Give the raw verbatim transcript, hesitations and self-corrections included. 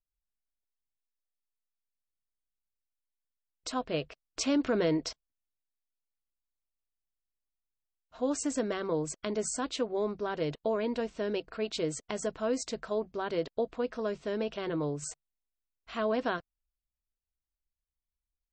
Topic: Temperament. Horses are mammals, and as such are warm-blooded, or endothermic creatures, as opposed to cold-blooded, or poikilothermic animals. However,